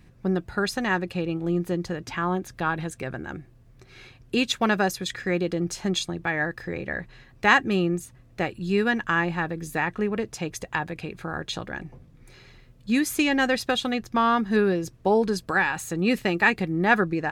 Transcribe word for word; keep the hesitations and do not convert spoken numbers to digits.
when the person advocating leans into the talents God has given them. Each one of us was created intentionally by our Creator. That means that you and I have exactly what it takes to advocate for our children. You see another special needs mom who is bold as brass, and you think, I could never be that